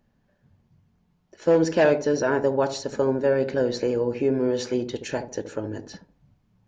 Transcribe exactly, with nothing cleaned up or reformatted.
The film's characters either watch the film very closely or humorously detracted from it.